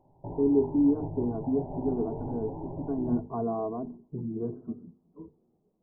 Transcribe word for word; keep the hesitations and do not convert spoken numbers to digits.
Él decía que había sido de la carrera de física en la Allahabad University.